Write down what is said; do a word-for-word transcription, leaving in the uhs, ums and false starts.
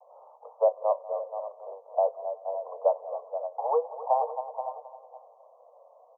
setting up those numbers as we got some great talent.